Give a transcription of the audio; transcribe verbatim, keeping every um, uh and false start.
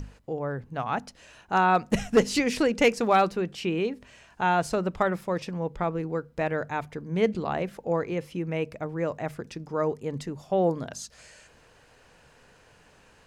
or not. Um, this usually takes a while to achieve. Uh, so the part of fortune will probably work better after midlife, or if you make a real effort to grow into wholeness.